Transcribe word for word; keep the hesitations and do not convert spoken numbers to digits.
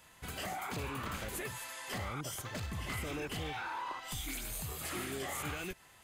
取りにかかる。なんだそれ。その方が気を貫く。